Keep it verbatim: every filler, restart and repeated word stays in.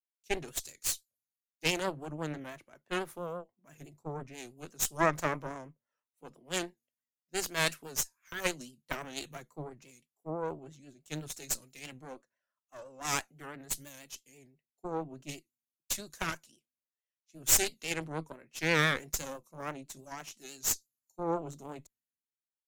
kendo sticks. Dana would win the match by pinfall by hitting Cora Jade with a Swanton Bomb for the win. This match was highly dominated by Cora Jade. Cora was using kendo sticks on Dana Brooke a lot during this match, and Cora would get too cocky. She would sit Dana Brooke on a chair and tell Karani to watch this. Cora was going